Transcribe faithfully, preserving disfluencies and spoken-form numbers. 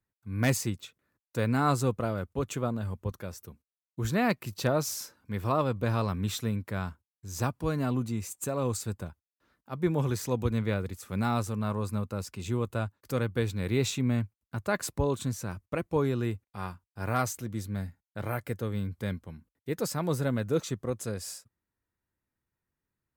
Message. To je názov práve počúvaného podcastu. Už nejaký čas mi v hlave behala myšlienka zapojenia ľudí z celého sveta, aby mohli slobodne vyjadriť svoj názor na rôzne otázky života, ktoré bežne riešime, a tak spoločne sa prepojili a rástli by sme raketovým tempom. Je to samozrejme dlhší proces